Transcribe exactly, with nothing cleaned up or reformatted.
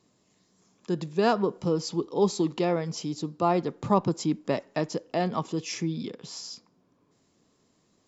The developers would also guarantee to buy the property back at the end of the three years